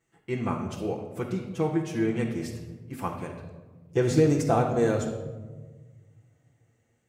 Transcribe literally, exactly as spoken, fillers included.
end mange tror, fordi Thorkild Thyrring er gæst i Fremkaldt. Jeg vil slet ikke starte med at